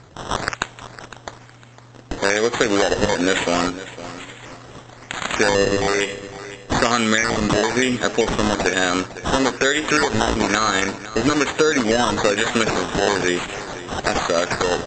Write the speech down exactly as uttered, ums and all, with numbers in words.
Okay, looks like we got a hit in this one. Say, John Maryland Jersey. I pulled someone to him. Number thirty-three of ninety-nine. His number's thirty-one, so I just missed his jersey. That sucks.